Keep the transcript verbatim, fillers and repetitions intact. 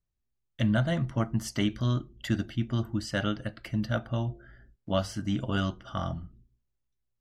Another important staple to the people who settled at Kintampo was the oil palm.